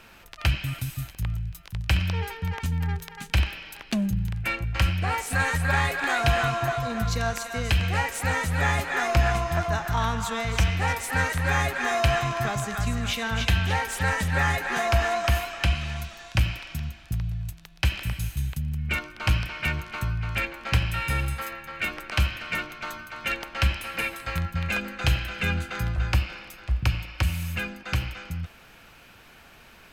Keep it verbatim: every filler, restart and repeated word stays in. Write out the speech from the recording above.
That's not right now. Injustice. That's not right now. The arms race. That's not right now. Prostitution. That's not right now.